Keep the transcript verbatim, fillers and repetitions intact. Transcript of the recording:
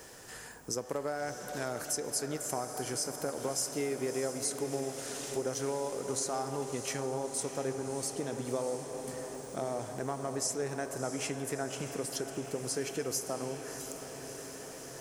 Za prvé chci ocenit fakt, že se v té oblasti vědy a výzkumu podařilo dosáhnout něčeho, co tady v minulosti nebývalo. Nemám na mysli hned navýšení finančních prostředků, k tomu se ještě dostanu,